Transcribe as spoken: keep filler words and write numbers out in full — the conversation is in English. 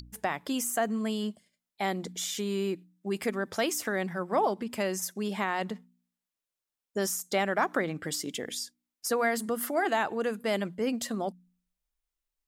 back east suddenly, and she we could replace her in her role because we had the standard operating procedures. So whereas before that would have been a big tumult,